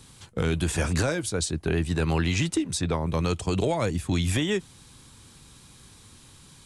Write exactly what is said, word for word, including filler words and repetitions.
euh, de faire grève, ça c'est évidemment légitime, c'est dans, dans notre droit, il faut y veiller.